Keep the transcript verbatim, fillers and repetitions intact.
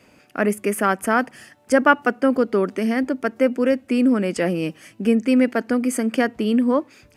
और इसके साथ साथ जब आप पत्तों को तोड़ते हैं तो पत्ते पूरे तीन होने चाहिए। गिनती में पत्तों की संख्या तीन हो